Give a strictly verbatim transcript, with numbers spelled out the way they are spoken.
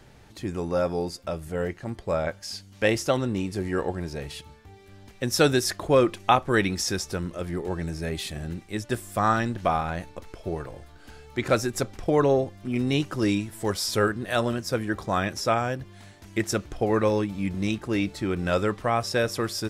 to the levels of very complex based on the needs of your organization. And so this, quote, operating system of your organization is defined by a portal, because it's a portal uniquely for certain elements of your client side. It's a portal uniquely to another process or